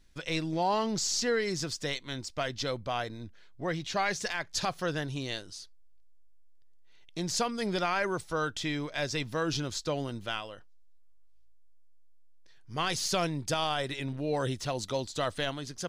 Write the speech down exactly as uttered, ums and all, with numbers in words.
a long series of statements by Joe Biden where he tries to act tougher than he is, in something that I refer to as a version of stolen valor. My son died in war, he tells Gold Star families, except